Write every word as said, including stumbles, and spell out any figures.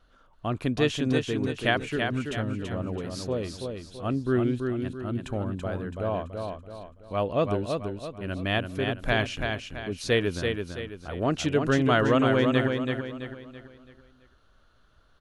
on condition, on condition that they would that capture and return the runaway slaves, slaves, unbruised and untorn by their dogs, while others, others in a mad fit of passion, passion, would say to them, I want you to bring my runaway nigger.